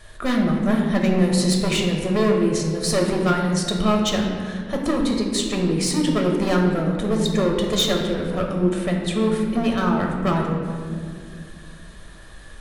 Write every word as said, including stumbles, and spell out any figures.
Grandmother, having no suspicion of the real reason of Sophie Viner's departure, had thought it extremely suitable of the young girl to withdraw to the shelter of her old friend's roof in the hour of bridal.